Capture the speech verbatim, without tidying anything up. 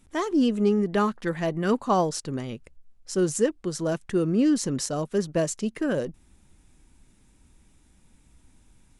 That evening the doctor had no calls to make, so Zip was left to amuse himself as best he could.